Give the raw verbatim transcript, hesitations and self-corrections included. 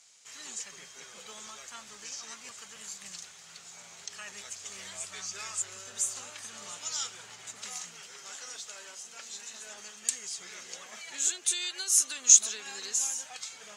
Aynı sebeple burada olmaktan dolayı ama bir o kadar üzgünüm. Kaybettiklerimizden. Burada bir soykırım var. Çok üzgünüm. Arkadaşlar ya sizden bir şey rica ederim. Nereye söylüyorum? Üzüntüyü nasıl dönüştürebiliriz?